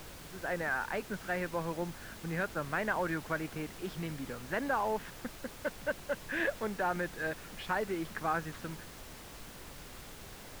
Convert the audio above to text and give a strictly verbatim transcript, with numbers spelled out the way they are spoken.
Es ist eine ereignisreiche Woche rum und ihr hört so meine Audioqualität. Ich nehme wieder im Sender auf und damit äh, schalte ich quasi zum